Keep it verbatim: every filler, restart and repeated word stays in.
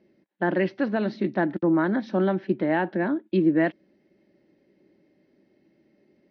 Les restes de la ciutat romana són l'amfiteatre i diversos